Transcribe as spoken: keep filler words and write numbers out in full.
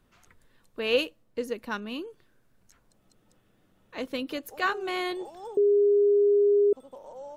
Wait, is it coming? I think it's coming.